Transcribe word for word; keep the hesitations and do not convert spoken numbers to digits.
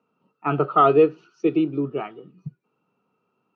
and the Cardiff City Blue Dragons.